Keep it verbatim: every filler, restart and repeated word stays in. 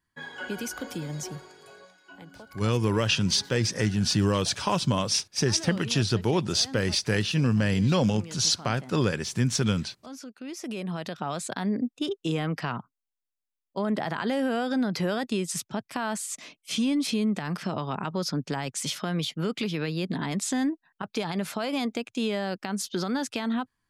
Wir diskutieren sie. Well, the Russian space agency Roscosmos says temperatures aboard the space station remain normal despite the latest incident. Unsere Grüße gehen heute raus an die E M K. Und an alle Hörerinnen und Hörer dieses Podcasts, vielen, vielen Dank für eure Abos und Likes. Ich freue mich wirklich über jeden Einzelnen. Habt ihr eine Folge entdeckt, die ihr ganz besonders gern habt?